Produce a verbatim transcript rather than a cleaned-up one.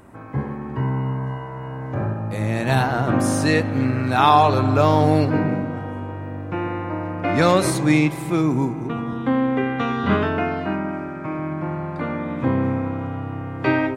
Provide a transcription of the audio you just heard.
And I'm sitting all alone, your sweet fool.